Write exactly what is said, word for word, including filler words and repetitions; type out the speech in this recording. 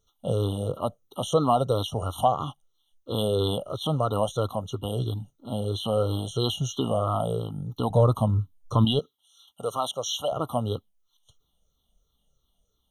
Øh, og, og sådan var det, da jeg tog herfra. Øh, og sådan var det også, da jeg kom tilbage igen. Øh, så, så jeg synes, det var, øh, det var godt at komme, komme hjem. Og det var faktisk også svært at komme hjem.